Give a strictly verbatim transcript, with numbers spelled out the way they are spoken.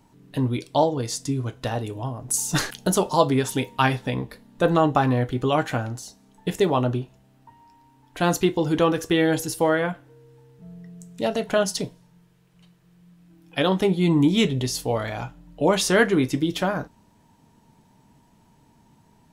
And we always do what daddy wants. And so obviously I think that non-binary people are trans, if they want to be. Trans people who don't experience dysphoria, yeah, they're trans too. I don't think you need dysphoria or surgery to be trans.